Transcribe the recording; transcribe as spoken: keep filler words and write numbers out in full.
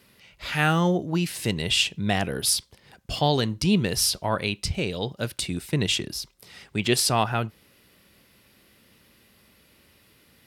How we finish matters. Paul and Demas are a tale of two finishes. We just saw how